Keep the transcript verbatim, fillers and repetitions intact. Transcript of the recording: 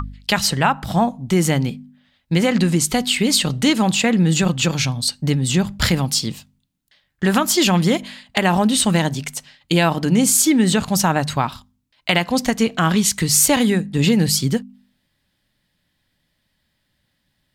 car cela prend des années. Mais elle devait statuer sur d'éventuelles mesures d'urgence, des mesures préventives. Le vingt-six janvier, elle a rendu son verdict et a ordonné six mesures conservatoires. Elle a constaté un risque sérieux de génocide,